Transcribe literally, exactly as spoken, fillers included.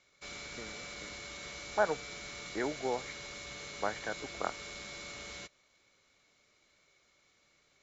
Sim, sim. Mano, eu gosto bastante do clássico.